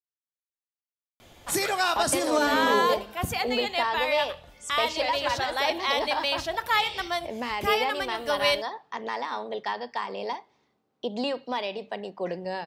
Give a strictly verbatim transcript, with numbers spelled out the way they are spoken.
Sino nga ba si Ruru? Kasi ano yun eh, parang animation, live animation, na kahit naman, kaya naman yung gawin. அதனால அவங்களுக்காக காலையில idli upma ready பண்ணி கொடுங்க.